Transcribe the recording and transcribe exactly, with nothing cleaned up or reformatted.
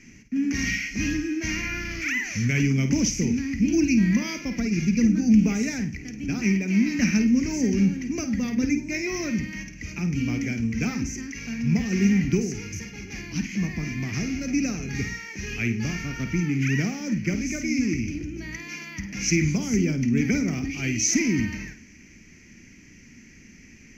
Ngayong Agosto, muling mapapaibig ang buong bayan dahil ang minahal mo noon magbabalik ngayon. Ang maganda, maalindo at mapagmahal na dilag ay makakapiling mo na gabi-gabi. Si Marian Rivera ay si